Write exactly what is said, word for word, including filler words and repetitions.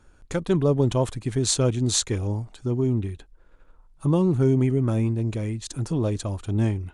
Captain Blood went off to give his surgeon's skill to the wounded, among whom he remained engaged until late afternoon.